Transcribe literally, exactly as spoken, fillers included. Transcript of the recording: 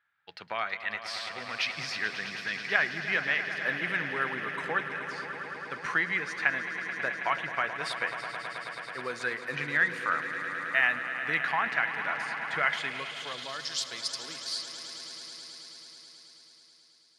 to buy, and it's so much easier than you think. Yeah, you'd be amazed. And even where we record this, the previous tenant that occupied this space, it was an engineering firm, and they contacted us to actually look for a larger space to lease.